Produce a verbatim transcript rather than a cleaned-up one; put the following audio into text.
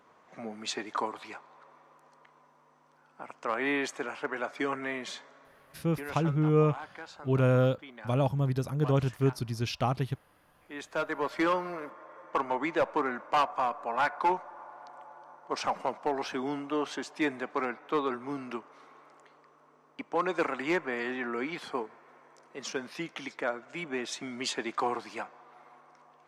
como misericordia. A través de las revelaciones für Fallhöhe oder weil auch immer, wie das angedeutet wird, so diese staatliche Esta devoción promovida por el Papa polaco, por San Juan Pablo segundo, se extiende por el, todo el mundo y pone de relieve, él lo hizo en su encíclica Vive sin Misericordia,